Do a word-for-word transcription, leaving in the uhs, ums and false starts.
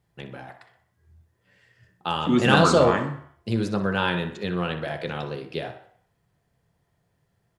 running back. Um, he was and number also, nine? He was number nine in, in running back in our league. Yeah.